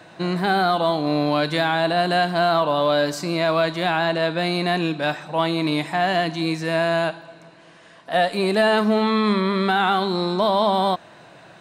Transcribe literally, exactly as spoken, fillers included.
أنهارا وجعل لها رواسي وجعل بين البحرين حاجزا أإله مع الله